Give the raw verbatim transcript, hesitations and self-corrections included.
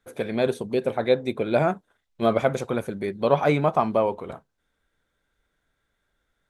كاليماري صبيت الحاجات دي كلها ما بحبش اكلها في البيت، بروح اي مطعم بقى واكلها.